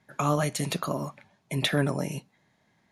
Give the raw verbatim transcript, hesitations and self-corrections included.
all identical internally.